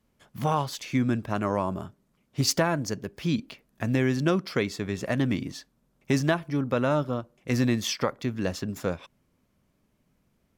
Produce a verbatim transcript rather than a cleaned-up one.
Vast human panorama. He stands at the peak, and there is no trace of his enemies. His Nahjul Balagha is an instructive lesson for